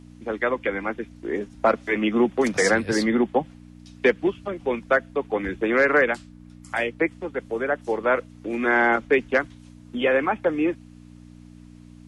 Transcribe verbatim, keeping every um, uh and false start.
Salgado, que además es, es parte de mi grupo, integrante de mi grupo, se puso en contacto con el señor Herrera a efectos de poder acordar una fecha y además también